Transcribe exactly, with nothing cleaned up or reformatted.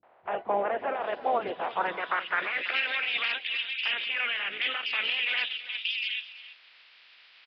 al Congreso de la República por el Departamento de Bolívar han sido de las mismas familias